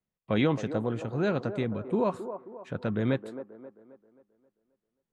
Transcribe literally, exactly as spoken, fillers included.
ביום שתבוא לשחזר, אתה תהיה בטוח שאתה באמת